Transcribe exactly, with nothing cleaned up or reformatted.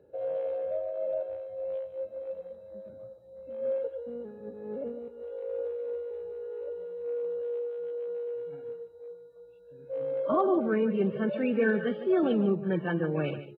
All over Indian country, there is a healing movement underway.